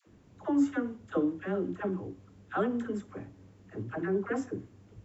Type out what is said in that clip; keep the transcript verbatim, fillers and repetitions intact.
Kung Siang Tung Temple, Ellington Square, and Padang Crescent.